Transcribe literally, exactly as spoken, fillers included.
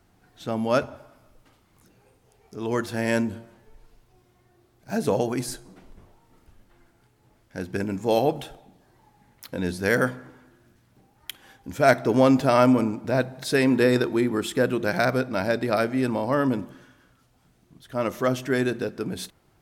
somewhat. The Lord's hand, as always, has been involved and is there. In fact, the one time when that same day that we were scheduled to have it and I had the I V in my arm and was kind of frustrated that the